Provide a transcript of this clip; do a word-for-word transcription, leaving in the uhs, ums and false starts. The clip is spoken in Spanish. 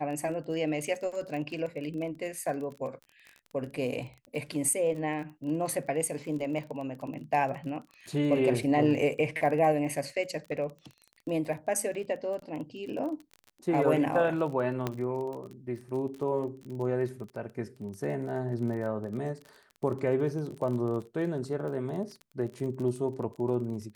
avanzando tu día. Me decías todo tranquilo, felizmente, salvo por porque es quincena, no se parece al fin de mes como me comentabas, ¿no? Sí, porque al final es, es cargado en esas fechas, pero mientras pase ahorita todo tranquilo, sí, a buena hora. Es lo bueno, yo disfruto, voy a disfrutar que es quincena, es mediado de mes, porque hay veces cuando estoy en el cierre de mes, de hecho incluso procuro ni siquiera